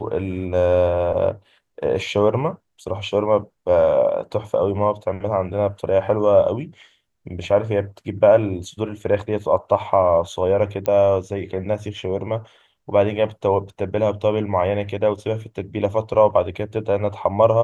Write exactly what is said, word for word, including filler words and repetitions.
ال- آه، الشاورما بصراحة، الشاورما ب- تحفة قوي. ماما بتعملها عندنا بطريقة حلوة قوي. مش عارف، هي بتجيب بقى الصدور الفراخ دي تقطعها صغيرة كده زي كأنها سيخ شاورما، وبعدين كده بتتو- بتتبلها بتوابل معينة كده وتسيبها في التتبيلة فترة، وبعد كده تبدأ إنها تحمرها